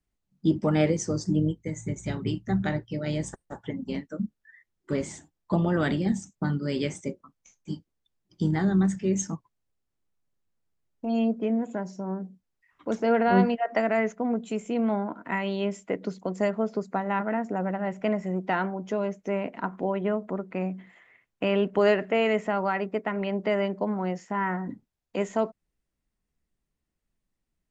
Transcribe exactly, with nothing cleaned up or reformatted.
y poner esos límites desde ahorita para que vayas aprendiendo, pues, cómo lo harías cuando ella esté contigo. Y nada más que eso. Sí, tienes razón. Pues de verdad, Uy, amiga, te agradezco muchísimo ahí este, tus consejos, tus palabras. La verdad es que necesitaba mucho este apoyo porque el poderte desahogar y que también te den como esa, esa